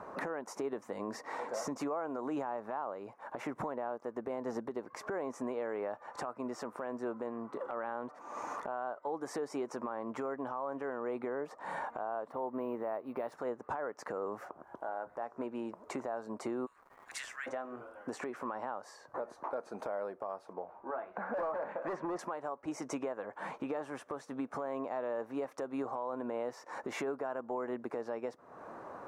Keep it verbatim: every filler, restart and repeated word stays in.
current state of things. Okay. Since you are in the Lehigh Valley, I should point out that the band has a bit of experience in the area, talking to some friends who have been around. Uh, old associates of mine, Jordan Hollander and Ray Gers, uh, told me that you guys played at the Pirates Cove uh, back maybe two thousand two. Which is right down the street from my house. That's that's entirely possible. Right. Well, this this might help piece it together. You guys were supposed to be playing at a V F W hall in Emmaus. The show got aborted because I guess